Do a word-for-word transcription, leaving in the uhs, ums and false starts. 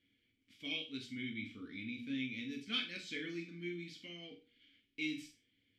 fault this movie for anything, and it's not necessarily the movie's fault. It's